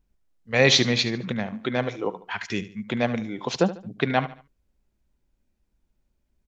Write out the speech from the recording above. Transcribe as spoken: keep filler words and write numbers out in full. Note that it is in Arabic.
ماشي ماشي، دي ممكن نعمل، ممكن نعمل حاجتين، ممكن نعمل كفته، ممكن نعمل.